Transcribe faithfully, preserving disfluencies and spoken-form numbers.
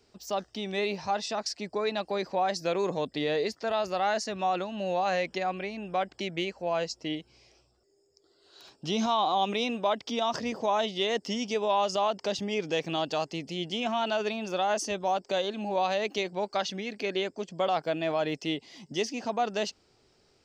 सबकी मेरी हर शख्स की कोई ना कोई ख्वाहिश ज़रूर होती है। इस तरह ज़राए से मालूम हुआ है कि अमरीन भट्ट की भी ख्वाहिश थी। जी हाँ, अमरीन भट्ट की आखिरी ख्वाहिश ये थी कि वो आज़ाद कश्मीर देखना चाहती थी। जी हाँ नाज़रीन, ज़राए से बात का इल्म हुआ है कि वो कश्मीर के लिए कुछ बड़ा करने वाली थी, जिसकी खबर देश